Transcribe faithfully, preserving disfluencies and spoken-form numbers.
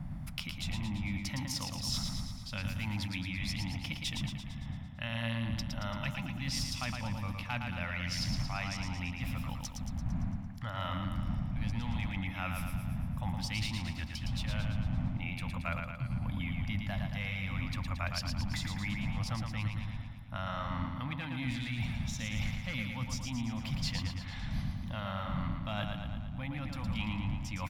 kitchen utensils, so things we use in the kitchen. And um, I think this type of vocabulary is surprisingly difficult, um, because normally when you have conversation with your teacher, you talk about what you did that day, or you talk about some books you're reading or something, um, and we don't usually say, hey, what's in your kitchen? Um, but when you're talking to your